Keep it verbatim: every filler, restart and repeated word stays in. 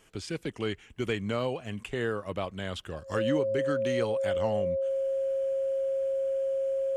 specifically do they know and care about NASCAR? Are you a bigger deal at home